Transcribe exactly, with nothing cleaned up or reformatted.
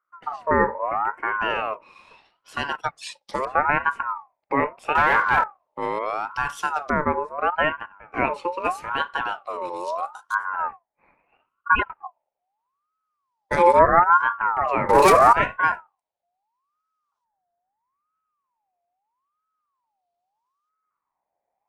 Seni tanıştırmayalım. Bu sırayla. Dersene dövmeniz buradayım. Bir şekilde söyleyin de ben dövmeniz buradayım.